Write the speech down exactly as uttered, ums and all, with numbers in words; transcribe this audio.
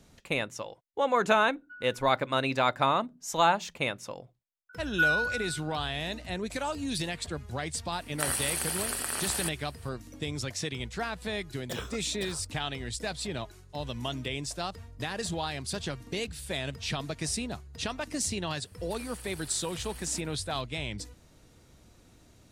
cancel. One more time, it's rocketmoney.com slash cancel. Hello, it is Ryan, and we could all use an extra bright spot in our day, couldn't we? Just to make up for things like sitting in traffic, doing the dishes, counting your steps, you know, all the mundane stuff. That is why I'm such a big fan of Chumba Casino. Chumba Casino has all your favorite social casino-style games